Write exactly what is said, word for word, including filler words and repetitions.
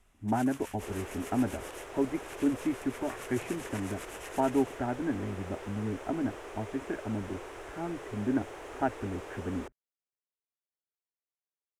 ꯃꯥꯟꯅꯕ ꯑꯣꯄꯔꯦꯁꯟ ꯑꯃꯗ ꯍꯧꯖꯤꯛ ꯄꯨꯟꯁꯤ ꯆꯨꯞꯄ ꯀꯩꯁꯨꯝꯁꯪꯗ ꯄꯥꯗꯣꯛ ꯇꯥꯗꯨꯅ ꯂꯩꯔꯤꯕ ꯃꯤꯑꯣꯏ ꯑꯃꯅ ꯑꯣꯐꯤꯁꯔ ꯑꯃꯕꯨ ꯊꯥꯡ ꯊꯤꯟꯗꯨꯅ ꯍꯥꯠꯄ ꯂꯣꯏꯈ꯭ꯔꯕꯅꯤ꯫